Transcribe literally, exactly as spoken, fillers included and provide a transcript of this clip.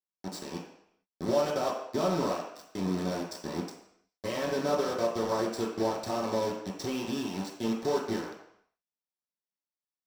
one about gun rights in the United States, and another about the rights of Guantanamo detainees in court hearings.